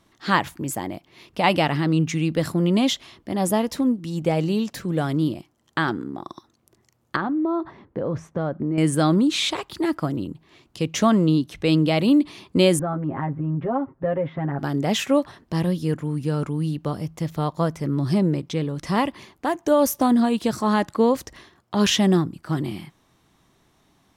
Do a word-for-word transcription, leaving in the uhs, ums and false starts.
حرف میزنه که اگر همین جوری بخونینش به نظرتون بیدلیل طولانیه. اما اما به استاد نظامی شک نکنین که چون نیک بنگرین، نظامی از اینجا داره شنوندش رو برای رویارویی با اتفاقات مهم جلوتر و داستانهایی که خواهد گفت آشنا میکنه.